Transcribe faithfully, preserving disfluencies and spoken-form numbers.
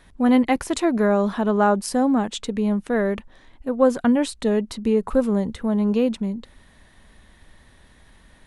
When an Exeter girl had allowed so much to be inferred, it was understood to be equivalent to an engagement.